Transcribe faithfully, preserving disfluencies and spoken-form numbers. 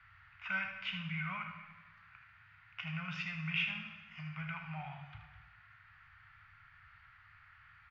third Chin Bee Road, Canossian Mission and Bedok Mall.